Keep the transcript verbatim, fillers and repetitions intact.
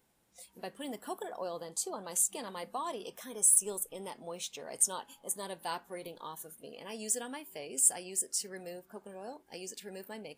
And by putting the coconut oil then too on my skin, on my body, it kind of seals in that moisture. It's not, it's not evaporating off of me. And I use it on my face. I use it to remove coconut oil. I use it to remove my makeup.